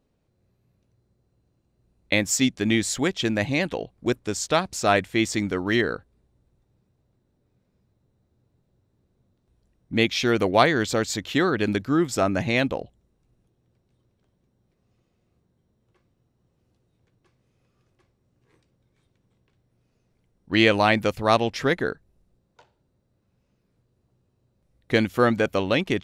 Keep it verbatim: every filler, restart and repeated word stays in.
And seat the new switch in the handle with the stop side facing the rear. Make sure the wires are secured in the grooves on the handle. Realign the throttle trigger. Confirm that the linkage